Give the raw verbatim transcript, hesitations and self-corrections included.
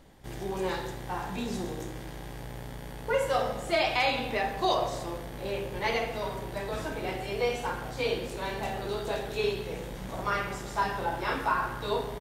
un uh, vissuto. Questo se è il percorso, e non è detto il percorso che le aziende stanno facendo, sicuramente il prodotto al cliente, ormai questo salto l'abbiamo fatto,